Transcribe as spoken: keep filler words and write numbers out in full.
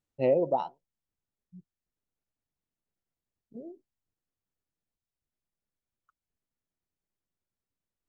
thế của bạn.